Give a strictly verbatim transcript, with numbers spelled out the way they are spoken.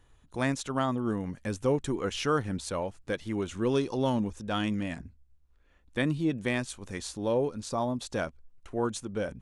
glanced around the room as though to assure himself that he was really alone with the dying man. Then he advanced with a slow and solemn step towards the bed.